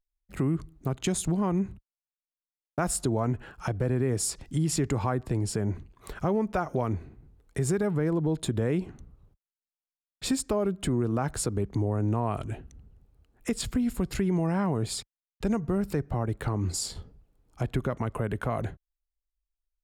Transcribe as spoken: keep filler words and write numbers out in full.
True, not just one. That's the one, I bet it is. Easier to hide things in. I want that one. Is it available today? She started to relax a bit more and nod. It's free for three more hours. Then a birthday party comes. I took up my credit card.